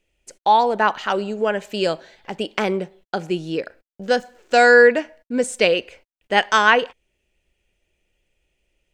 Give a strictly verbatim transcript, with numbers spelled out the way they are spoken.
It's all about how you want to feel at the end of the year. The third mistake that I